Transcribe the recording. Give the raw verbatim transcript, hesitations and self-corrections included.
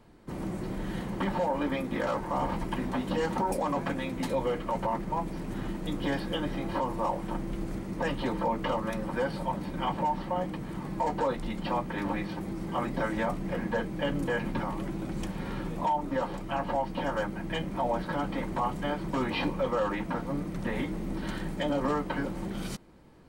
Before leaving the aircraft, please be careful when opening the overhead compartments in case anything falls out. Thank you for traveling with us on this Air France flight, operated jointly with Alitalia and Delta. On behalf of Air France K L M and our SkyTeam partners, we wish you a very pleasant day and a very pleasant